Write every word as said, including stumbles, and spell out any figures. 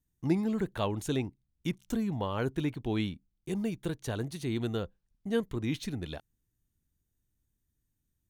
നിങ്ങളുടെ കൗൺസിലിംഗ് ഇത്രയും ആഴത്തിലേക്ക് പോയി എന്നെ ഇത്ര ചലഞ്ച് ചെയ്യുമെന്ന് ഞാൻ പ്രതീക്ഷിച്ചിരുന്നില്ല!